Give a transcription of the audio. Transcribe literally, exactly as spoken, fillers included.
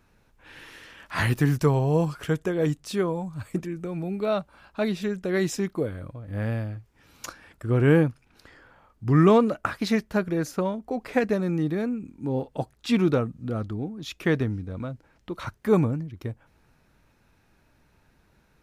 아이들도 그럴 때가 있죠. 아이들도 뭔가 하기 싫을 때가 있을 거예요. 예. 그거를 물론 하기 싫다 그래서 꼭 해야 되는 일은 뭐 억지로라도 시켜야 됩니다만 또 가끔은 이렇게